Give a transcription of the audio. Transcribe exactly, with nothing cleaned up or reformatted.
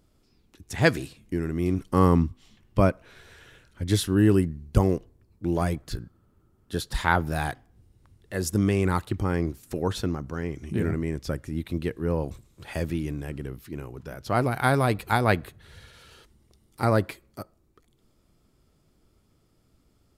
it's heavy, you know what I mean? Um, but I just really don't like to just have that as the main occupying force in my brain. You yeah. know what I mean? It's like you can get real heavy and negative, you know, with that. So I like, I like, I like, I like, uh,